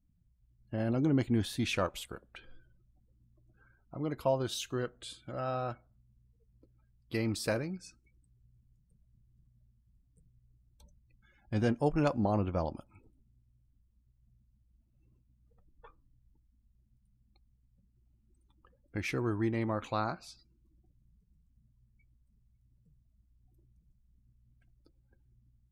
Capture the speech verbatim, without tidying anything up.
And I'm going to make a new C sharp script. I'm going to call this script uh, game settings. And then open it up Mono Development. Make sure we rename our class.